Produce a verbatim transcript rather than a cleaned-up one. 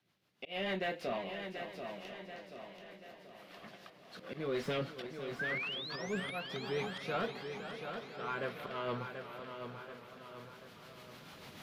And that's all. And that's all. And that's all. So anyways, um, anyways, um, I was watching Big Chuck out of um.